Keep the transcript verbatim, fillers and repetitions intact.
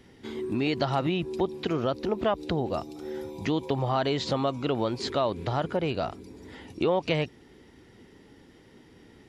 मेधावी पुत्र रत्न प्राप्त होगा जो तुम्हारे समग्र वंश का उद्धार करेगा। यों कह